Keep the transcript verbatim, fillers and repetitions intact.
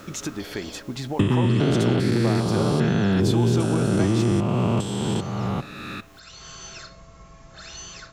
leads to defeat, which is what Crowley was talking about earlier. It's also worth mentioning.